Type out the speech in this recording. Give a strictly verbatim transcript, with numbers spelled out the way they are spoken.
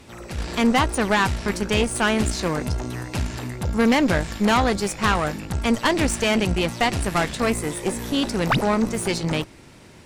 And that's a wrap for today's Science Short. Remember, knowledge is power, and understanding the effects of our choices is key to informed decision-making.